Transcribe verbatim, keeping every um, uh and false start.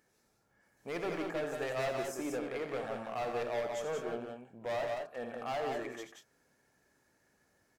Neither because they are the seed of Abraham are they all children, but in Isaac